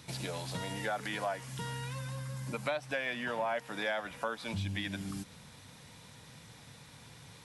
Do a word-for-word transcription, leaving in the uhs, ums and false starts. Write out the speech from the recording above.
skills. I mean, you got to be like, the best day of your life for the average person should be the